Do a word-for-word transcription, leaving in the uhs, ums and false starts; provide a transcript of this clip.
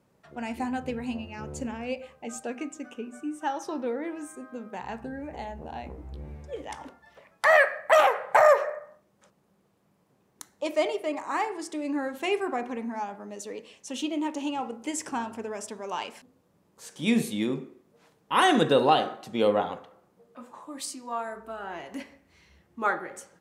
When I found out they were hanging out tonight, I snuck into Casey's house while Dorian was in the bathroom, and I, you know. If anything, I was doing her a favor by putting her out of her misery, so she didn't have to hang out with this clown for the rest of her life. Excuse you? I'm a delight to be around. Of course you are, bud. Margaret,